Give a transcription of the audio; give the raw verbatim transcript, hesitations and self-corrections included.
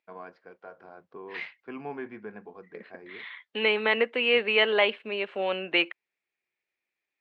आवाज़ करता था, तो फ़िल्मों में भी मैंने बहुत देखा है ये। नहीं, मैंने तो ये रियल लाइफ़ में ये फ़ोन देख